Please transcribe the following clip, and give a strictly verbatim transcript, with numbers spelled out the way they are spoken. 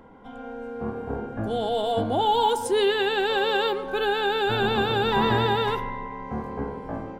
Como siempre